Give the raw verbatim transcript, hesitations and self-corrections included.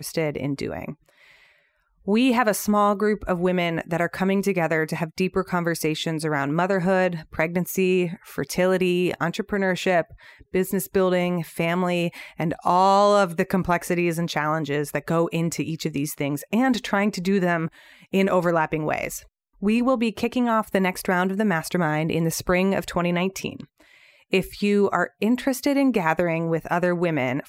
interested in doing. We have a small group of women that are coming together to have deeper conversations around motherhood, pregnancy, fertility, entrepreneurship, business building, family, and all of the complexities and challenges that go into each of these things, and trying to do them in overlapping ways. We will be kicking off the next round of the mastermind in the spring of twenty nineteen. If you are interested in gathering with other women